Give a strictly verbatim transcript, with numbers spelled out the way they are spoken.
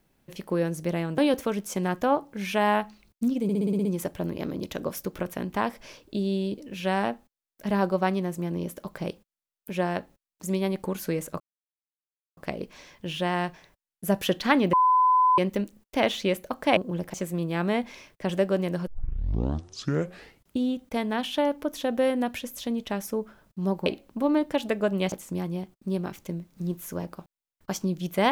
weryfikując, zbierając. No i otworzyć się na to, że nigdy nie, nie, nie zaplanujemy niczego w stu procentach i że reagowanie na zmiany jest ok, że zmienianie kursu jest ok, że zaprzeczanie klientom też jest ok. U lekarza się zmieniamy, każdego dnia dochodzi i te nasze potrzeby na przestrzeni czasu mogą, bo my każdego dnia w zmianie, nie ma w tym nic złego. Właśnie widzę,